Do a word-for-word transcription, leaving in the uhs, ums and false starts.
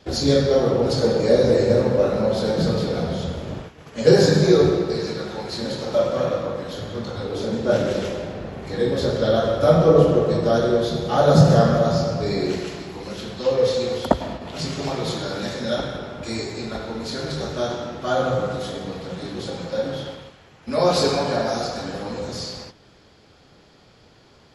ciertas o algunas cantidades de dinero para no ser sancionados. En ese sentido, desde la Comisión Estatal para la Protección contra Riesgos Sanitarios, queremos aclarar tanto a los propietarios, a las cámaras de comercio en todos los giros, así como a la ciudadanía general, que en la Comisión Estatal para la Protección contra Riesgos Sanitarios no hacemos llamadas telefónicas